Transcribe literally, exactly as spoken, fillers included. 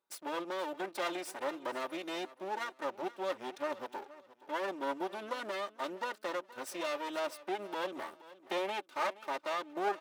સ્મોલમાં ઓગણચાલીસ રન બનાવીને પૂરા પ્રભુત્વ હેઠળ હતો, પણ મહમુદુલ્લાહના અંદર તરફ ધસી આવેલા સ્પિન બોલમાં તેણે થાપ ખાતા મૂળ